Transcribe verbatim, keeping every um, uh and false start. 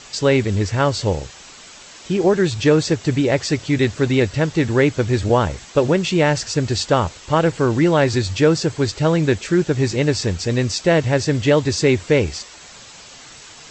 slave in his household. He orders Joseph to be executed for the attempted rape of his wife, but when she asks him to stop, Potiphar realizes Joseph was telling the truth of his innocence and instead has him jailed to save face.